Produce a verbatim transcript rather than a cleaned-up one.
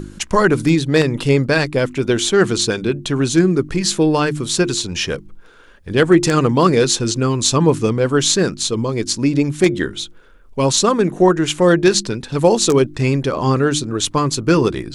Part of these men came back after their service ended to resume the peaceful life of citizenship, and every town among us has known some of them ever since among its leading figures, while some in quarters far distant have also attained to honors and responsibilities.